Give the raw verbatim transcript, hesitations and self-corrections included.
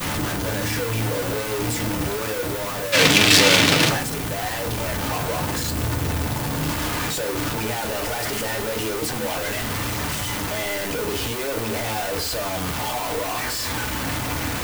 I'm going to show you a way to boil water using a plastic bag and hot rocks. So we have a plastic bag right here with some water in it. And over here we have some hot rocks.